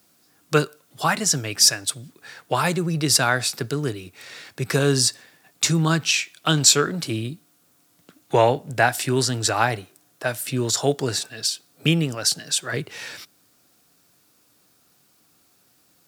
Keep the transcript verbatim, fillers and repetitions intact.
But why does it make sense? Why do we desire stability? Because too much uncertainty, well, that fuels anxiety. That fuels hopelessness, meaninglessness, right?